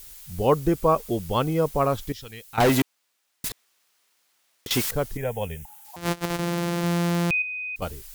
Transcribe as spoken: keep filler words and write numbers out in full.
বড়ডেপা ও বানিয়াপাড়া স্টেশনে আয়োজিত শিক্ষার্থীরা বলেন পারে।